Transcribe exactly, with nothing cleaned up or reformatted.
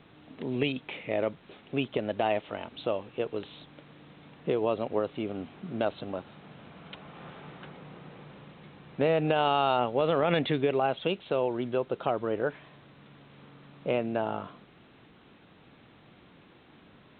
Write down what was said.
leak, had a leak in the diaphragm, so it was it wasn't worth even messing with. Then uh, wasn't running too good last week, so rebuilt the carburetor, and uh,